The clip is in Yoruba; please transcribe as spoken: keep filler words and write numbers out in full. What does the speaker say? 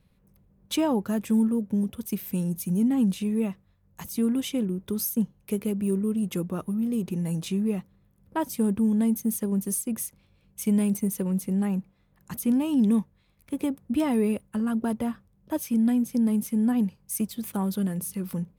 jẹ́ ọ̀gágun ológun tó ti fẹ̀yìntì ní Nàìjíríà àti olóṣèlú tó sìn gẹ́gẹ́ bí olórí ìjọba orílẹ̀-èdè Nàìjíríà láti ọdún nineteen seventy-six sí nineteen seventy-nine àti lẹ́yìn náà gẹ́gẹ́ bí ààrẹ alágbádá láti nineteen ninety-nine sí two thousand seven.